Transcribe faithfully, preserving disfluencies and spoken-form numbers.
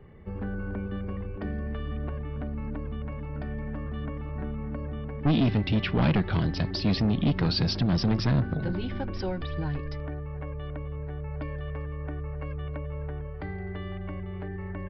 We even teach wider concepts using the ecosystem as an example. The leaf absorbs light.